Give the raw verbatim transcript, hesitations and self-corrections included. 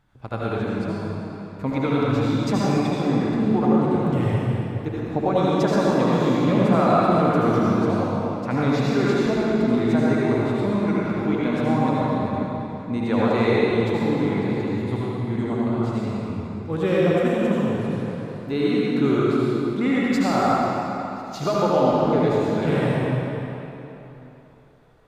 받아들여지면서 경기도는 다시 이 차 공익청구인을 통보를 합니다. 예. 근데 법원이 이 차 처분 여부는 유형사 소송을 들어주면서 작년 십일월 십팔일부터 일산대구가 다시 소송을 받고 있다는 상황이었거든요. 근데 이제 어제 이 처분을 이제 계속 유효화가 진행합니다. 어제가 최종 처분이었어요. 내일 그 일 차 지방법원 판결이 있었어요.